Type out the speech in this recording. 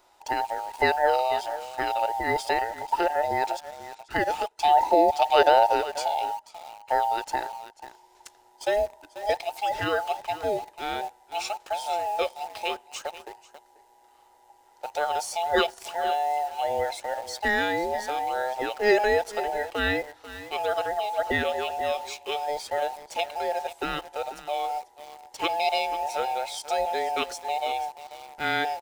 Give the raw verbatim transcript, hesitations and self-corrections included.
Understanding next meeting.